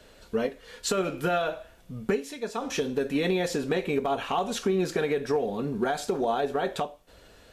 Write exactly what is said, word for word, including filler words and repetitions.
right? So the basic assumption that the N E S is making about how the screen is going to get drawn, raster-wise, right, top